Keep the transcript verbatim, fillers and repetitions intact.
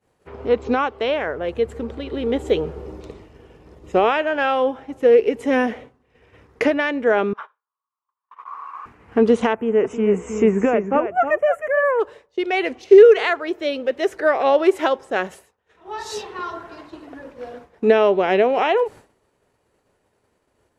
It's not there. Like, it's completely missing. So I don't know. It's a it's a conundrum. I'm just happy that she's she's good. She's but good. Look at this girl. She may have chewed everything, but this girl always helps us. I want to see how good she can hurt them. No, I don't. I don't.